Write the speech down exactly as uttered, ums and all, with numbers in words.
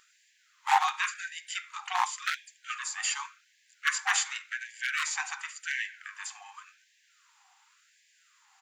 We will definitely keep a close look on this issue, especially at a very sensitive time at this moment.